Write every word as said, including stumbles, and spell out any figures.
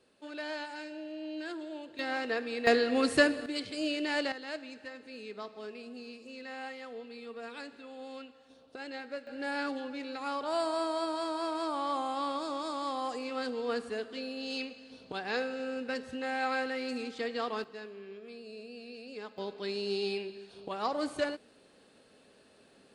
أنه كان من المسبحين للبث في بطنه إلى يوم يبعثون فنبذناه بالعراء وهو سقيم وأنبتنا عليه شجرة من يقطين وأرسل